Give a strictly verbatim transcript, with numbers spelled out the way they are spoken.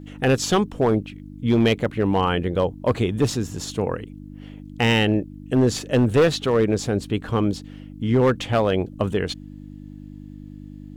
And at some point, you make up your mind and go, okay, this is the story. And and this and their story, in a sense, becomes your telling of theirs.